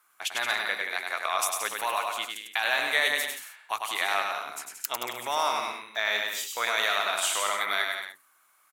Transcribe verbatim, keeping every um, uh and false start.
És nem engedi neked azt, hogy valakit elengedj, aki elment. Amúgy van egy olyan jelenet sor, ami meg